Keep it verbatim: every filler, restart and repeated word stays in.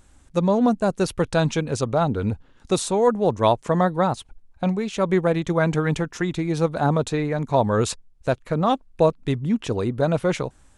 The moment that this pretension is abandoned, the sword will drop from our grasp, and we shall be ready to enter into treaties of amity and commerce that cannot but be mutually beneficial.